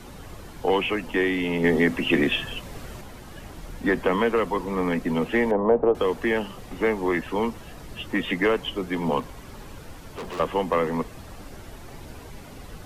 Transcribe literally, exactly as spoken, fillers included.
όσο και οι επιχειρήσεις. Γιατί τα μέτρα που έχουν ανακοινωθεί είναι μέτρα τα οποία δεν βοηθούν στη συγκράτηση των τιμών. Το πλαφόν παραδείγματος